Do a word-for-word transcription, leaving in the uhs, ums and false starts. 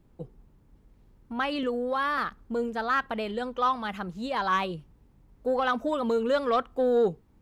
ไม่รู้ว่ามึงจะลากประเด็นเรื่องกล้องมาทำเหี้ยอะไรกูกำลังพูดกับมึงเรื่องรถกู